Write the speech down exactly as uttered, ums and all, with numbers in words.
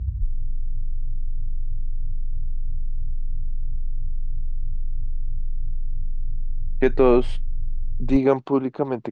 Que todos digan públicamente